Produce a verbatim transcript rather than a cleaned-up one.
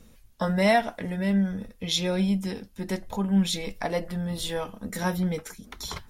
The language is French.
En mer, le même géoïde peut être prolongé à l'aide de mesures gravimétriques.